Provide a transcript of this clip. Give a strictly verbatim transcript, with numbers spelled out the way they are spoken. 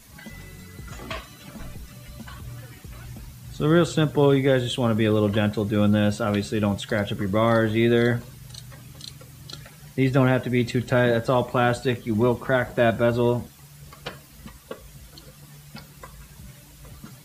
So real simple, you guys just want to be a little gentle doing this. Obviously don't scratch up your bars either. These don't have to be too tight, that's all plastic. You will crack that bezel.